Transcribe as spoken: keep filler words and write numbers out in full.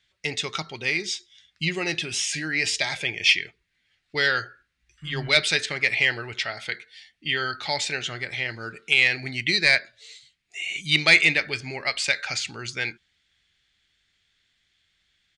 into a couple of days, you run into a serious staffing issue where your mm-hmm. website's going to get hammered with traffic. Your call center is going to get hammered. And when you do that, you might end up with more upset customers than